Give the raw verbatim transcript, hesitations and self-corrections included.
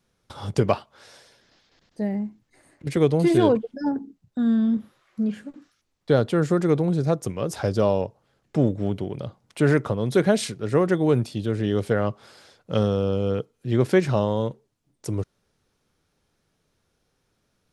对吧？对，这个东西，就是我觉得，嗯，你说，对啊，就是说这个东西它怎么才叫不孤独呢？就是可能最开始的时候，这个问题就是一个非常，呃，一个非常